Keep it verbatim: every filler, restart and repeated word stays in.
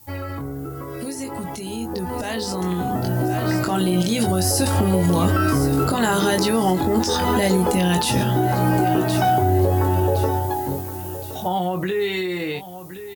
Vous écoutez de pages en monde, quand les livres se font voix, quand la radio rencontre la littérature. Tremblez!